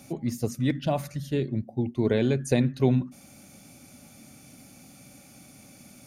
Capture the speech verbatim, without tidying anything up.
ist das wirtschaftliche und kulturelle Zentrum